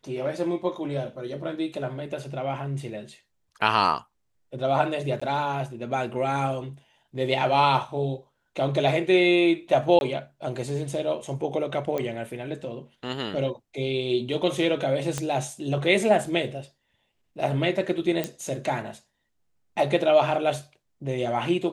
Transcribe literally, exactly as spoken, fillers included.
Sí, a veces es muy peculiar, pero yo aprendí que las metas se trabajan en silencio. Ajá. Se trabajan desde atrás, desde background, desde abajo, que aunque la gente te apoya, aunque sea sincero, son pocos los que apoyan al final de todo, Ujú. pero que yo considero que a veces las, lo que es las metas, las metas que tú tienes cercanas, hay que trabajarlas desde abajito